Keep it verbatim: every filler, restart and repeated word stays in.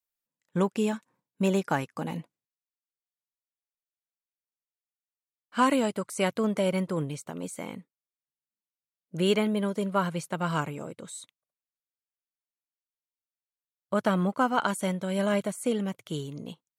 Lukija Mili Kaikkonen. Harjoituksia tunteiden tunnistamiseen. Viiden minuutin vahvistava harjoitus. Ota mukava asento ja laita silmät kiinni.